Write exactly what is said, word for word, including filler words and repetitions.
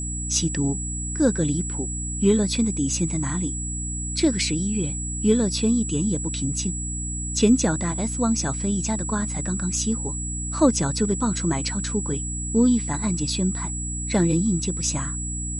吸毒，个个离谱，娱乐圈的底线在哪里？这个十一月，娱乐圈一点也不平静。前脚大 S 汪小菲一家的瓜才刚刚熄火，后脚就被爆出买超出轨，吴亦凡案件宣判，让人应接不暇。